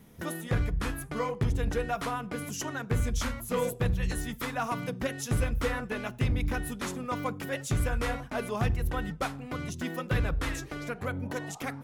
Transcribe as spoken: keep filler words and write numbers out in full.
Wirst du ja geblitzt, Bro, durch dein Genderwahn bist du schon ein bisschen schizo. Dieses Battle ist wie fehlerhafte Patches entfernen, denn nach dem hier kannst du dich nur noch von Quetschis ernähren. Also halt jetzt mal die Backen und dich die von deiner Bitch. Statt rappen könnte ich kacken.